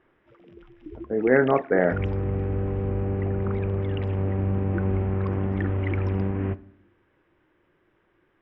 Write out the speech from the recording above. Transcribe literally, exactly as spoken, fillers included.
They were not there.